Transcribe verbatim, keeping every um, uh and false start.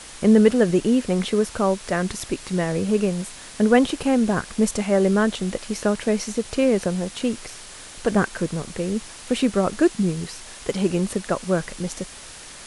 In the middle of the evening she was called down to speak to Mary Higgins, and when she came back Mister Hale imagined that he saw traces of tears on her cheeks. But that could not be, for she brought good news, that Higgins had got work at Mister